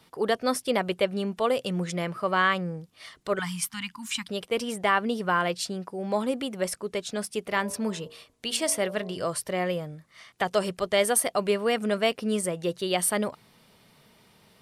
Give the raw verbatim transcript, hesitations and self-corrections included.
k udatnosti na bitevním poli i mužném chování. Podle historiků však někteří z dávných válečníků mohli být ve skutečnosti transmuži, píše server The Australian. Tato hypotéza se objevuje v nové knize Děti Jasanu